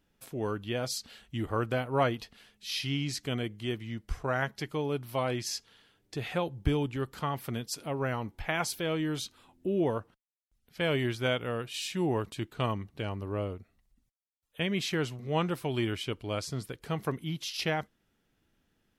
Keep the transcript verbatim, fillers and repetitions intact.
Ford, yes, you heard that right. She's going to give you practical advice to help build your confidence around past failures or failures that are sure to come down the road. Amy shares wonderful leadership lessons that come from each chapter.